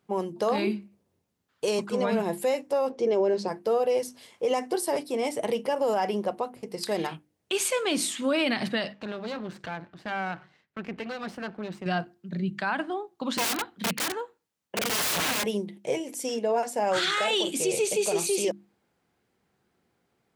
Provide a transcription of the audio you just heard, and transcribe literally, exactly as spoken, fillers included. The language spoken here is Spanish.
Montón. Ok, Eh, oh, qué Tiene buenos bueno. efectos, tiene buenos actores. El actor, ¿sabes quién es? Ricardo Darín, capaz que te suena. Ese me suena. Espera, que lo voy a buscar. O sea, porque tengo demasiada curiosidad. ¿Ricardo? ¿Cómo se llama? ¿Ricardo? Ricardo Darín. Él sí lo vas a ubicar ¡Ay! Sí, sí, porque sí, es sí, sí, conocido. sí.